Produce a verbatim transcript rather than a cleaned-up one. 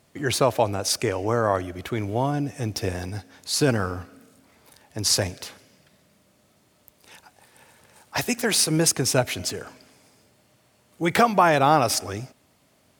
Put yourself on that scale. Where are you? Between one and ten, sinner and saint. I think there's some misconceptions here. We come by it honestly.